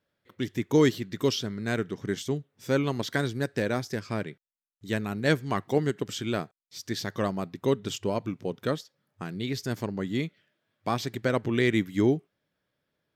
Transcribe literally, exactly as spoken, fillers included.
εκπληκτικό ηχητικό σεμινάριο του Χρήστου, θέλω να μας κάνεις μια τεράστια χάρη. Για να ανέβουμε ακόμη πιο ψηλά στις ακροαματικότητες του Apple Podcast, ανοίγεις την εφαρμογή, πας εκεί πέρα που λέει review